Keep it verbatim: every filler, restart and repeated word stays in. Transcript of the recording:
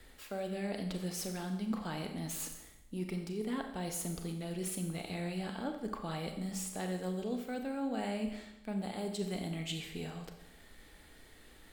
further into the surrounding quietness, you can do that by simply noticing the area of the quietness that is a little further away from the edge of the energy field.